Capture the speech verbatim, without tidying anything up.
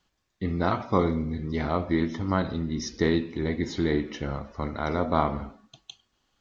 Im nachfolgenden Jahr wählte man in die State Legislature von Alabama.